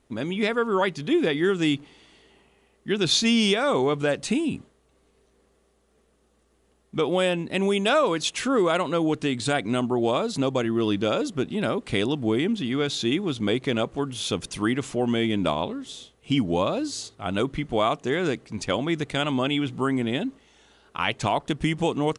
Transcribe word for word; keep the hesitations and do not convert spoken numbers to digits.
I mean, you have every right to do that. You're the you're the C E O of that team. But when, and we know it's true, I don't know what the exact number was, nobody really does, but, you know, Caleb Williams at U S C was making upwards of three to four million dollars. He was. I know people out there that can tell me the kind of money he was bringing in. I talked to people at North